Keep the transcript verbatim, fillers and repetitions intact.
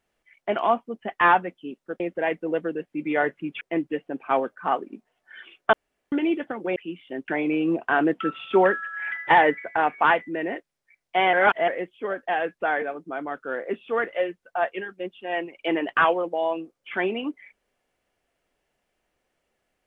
and also to advocate for ways that I deliver the C B R T and disempowered colleagues. Um, many different ways patient training. Um, it's as short as uh, five minutes and uh, as short as, sorry, that was my marker, as short as uh, intervention in an hour long training.